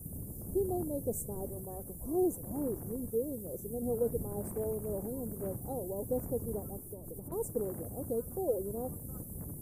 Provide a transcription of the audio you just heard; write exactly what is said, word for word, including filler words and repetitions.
he may make a snide remark of, why is it always me doing this? And then he'll look at my swollen little hands and be like, oh, well, that's because we don't want you going to the hospital again. Okay, cool, you know?